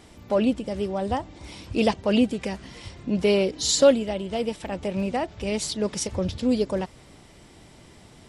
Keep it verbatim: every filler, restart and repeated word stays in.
políticas de igualdad y las políticas de solidaridad y de fraternidad, que es lo que se construye con la